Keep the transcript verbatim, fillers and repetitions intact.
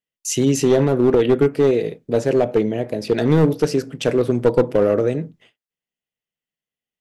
Sí, se llama Duro. Yo creo que va a ser la primera canción. A mí me gusta así escucharlos un poco por orden.